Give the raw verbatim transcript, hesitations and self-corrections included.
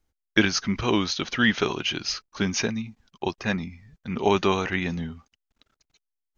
It is composed of three villages: Clinceni, Olteni and Odorrianu.